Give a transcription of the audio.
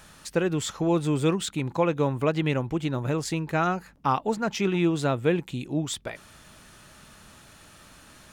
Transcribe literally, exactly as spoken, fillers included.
v stredu schôdzu s ruským kolegom Vladimírom Putinom v Helsinkách a označili ju za veľký úspech.